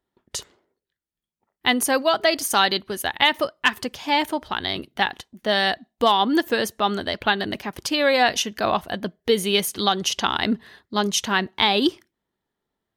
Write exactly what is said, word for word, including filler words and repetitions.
And so what they decided was that after careful planning, that the bomb, the first bomb that they planned in the cafeteria, should go off at the busiest lunchtime, lunchtime A.